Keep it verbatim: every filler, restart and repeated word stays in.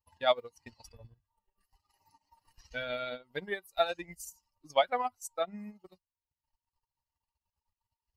Ja, aber das geht auch dran. Äh, wenn du jetzt allerdings so weitermachst, dann wird das